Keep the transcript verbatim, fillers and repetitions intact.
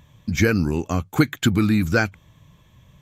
General are quick to believe that